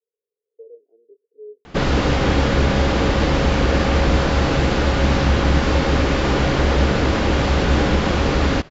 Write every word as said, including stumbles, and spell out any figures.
for an undisclosed